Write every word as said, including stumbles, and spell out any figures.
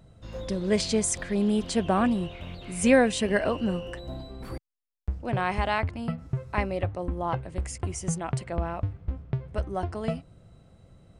Delicious, creamy Chobani, zero sugar oat milk. When I had acne, I made up a lot of excuses not to go out. But luckily,